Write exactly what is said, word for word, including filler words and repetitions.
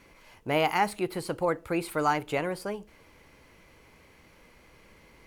May I ask you to support Priests for Life generously?